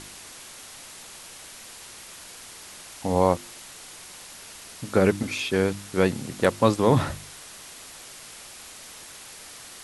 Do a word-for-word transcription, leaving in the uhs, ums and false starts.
Oha, garipmiş ya. Ben yapmazdım ama.